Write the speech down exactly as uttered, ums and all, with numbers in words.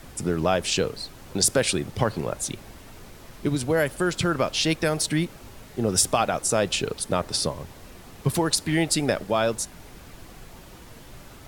of their live shows, and especially the parking lot scene. It was where I first heard about Shakedown Street, you know, the spot outside shows, not the song. Before experiencing that wild